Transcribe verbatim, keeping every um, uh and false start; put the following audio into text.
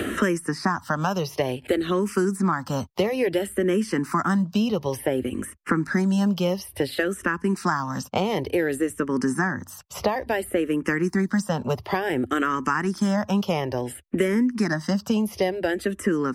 Place to shop for Mother's Day, then Whole Foods Market. They're your destination for unbeatable savings. From premium gifts to show-stopping flowers and irresistible desserts. Start by saving thirty-three percent with Prime on all body care and candles. Then get a fifteen-stem bunch of tulips